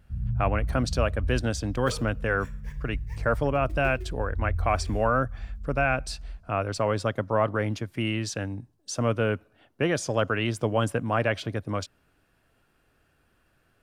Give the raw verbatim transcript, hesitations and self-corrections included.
Uh, when it comes to like a business endorsement, they're pretty careful about that, or it might cost more for that. Uh, there's always like a broad range of fees, and some of the biggest celebrities, the ones that might actually get the most